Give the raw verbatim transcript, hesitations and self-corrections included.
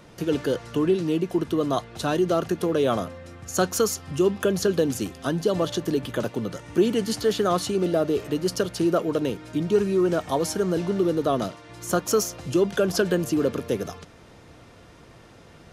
വിദ്യാർത്ഥികൾക്ക് തൊഴിൽ നേടിക്കൊടുത്തുവെന്ന ചാരിതാർത്ഥ്യത്തോടെയാണ് success job consultancy അഞ്ചാം വർഷത്തിലേക്ക് കടക്കുന്നത്. പ്രീ രജിസ്ട്രേഷൻ ആശയമില്ലാതെ രജിസ്റ്റർ ചെയ്ത ഉടനെ ഇന്റർവ്യൂവിന് അവസരം നൽകുന്നുവെന്നതാണ് സക്സസ് ജോബ് കൺസൾട്ടൻസിയുടെ പ്രത്യേകത.